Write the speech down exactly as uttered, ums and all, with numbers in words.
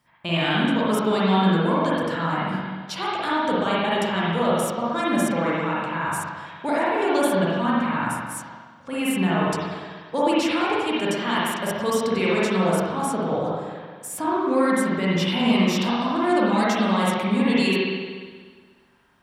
and what was going on in the world at the time, check out the Bite at a Time Books Behind the Story podcast, wherever you listen to podcasts. Please note, while we try to keep the text as close to the original as possible, some words have been changed to honor the marginalized communities